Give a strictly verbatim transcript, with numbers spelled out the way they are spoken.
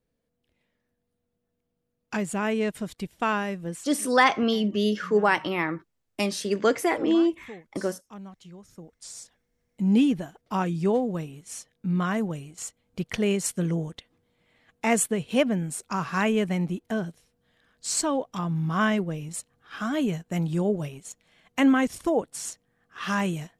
Isaiah fifty-five, verse Just let me be who I am. And she looks at me and goes, are not your thoughts, neither are your ways my ways, declares the Lord. As the heavens are higher than the earth, so are my ways higher than your ways, and my thoughts higher